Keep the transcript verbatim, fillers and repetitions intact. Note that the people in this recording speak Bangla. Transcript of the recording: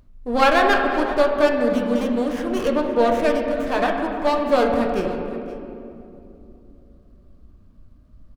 ওয়ারানা উপত্যকার নদীগুলি মৌসুমী এবং বর্ষা ঋতু ছাড়া খুব কম জল থাকে।